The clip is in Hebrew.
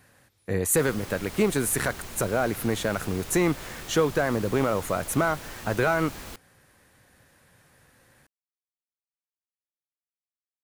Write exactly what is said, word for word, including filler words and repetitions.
סבב מתדלקים, שזה שיחה קצרה לפני שאנחנו יוצאים. שואו טיים מדברים על ההופעה עצמה. הדרן